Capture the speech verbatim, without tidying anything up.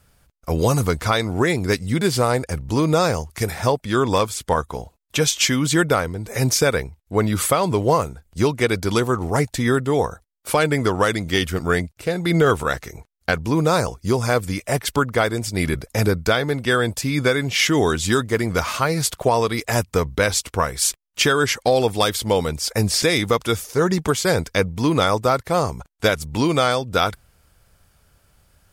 A one-of-a-kind ring that you design at Blue Nile can help your love sparkle. Just choose your diamond and setting. When you found the one, you'll get it delivered right to your door. Finding the right engagement ring can be nerve-wracking. At Blue Nile, you'll have the expert guidance needed and a diamond guarantee that ensures you're getting the highest quality at the best price. Cherish all of life's moments and save up to thirty percent at Blue Nile dot com. That's Blue Nile dot com.